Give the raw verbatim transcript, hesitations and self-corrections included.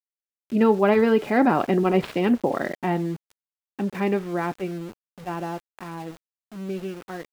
you know, what I really care about and what I stand for. And I'm kind of wrapping that up as making art